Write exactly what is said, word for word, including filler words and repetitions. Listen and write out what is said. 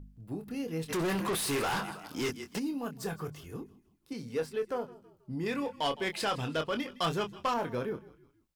Buffet रेस्टुरेन्टको सेवा यति मज्जाको थियो कि यसले त मेरो अपेक्षा भन्दा पनि अझ पार गर्यो।